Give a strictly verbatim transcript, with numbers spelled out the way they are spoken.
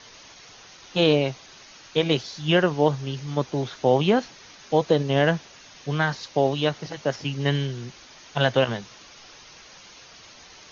que elegir vos mismo tus fobias o tener unas fobias que se te asignen aleatoriamente?